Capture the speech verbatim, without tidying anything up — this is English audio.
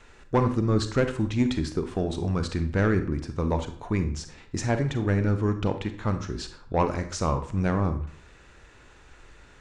One of the most dreadful duties that falls almost invariably to the lot of queens is having to reign over adopted countries while exiled from their own.